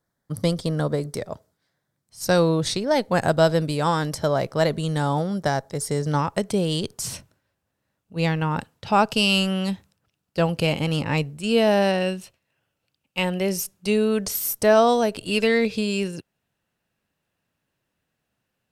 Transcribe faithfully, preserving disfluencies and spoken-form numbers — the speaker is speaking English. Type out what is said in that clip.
I'm thinking no big deal. So she like went above and beyond to like let it be known that this is not a date. We are not talking. Don't get any ideas. And this dude still like either he's